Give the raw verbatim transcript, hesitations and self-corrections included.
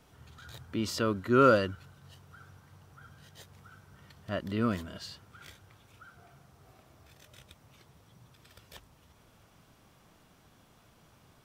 be so good at doing this.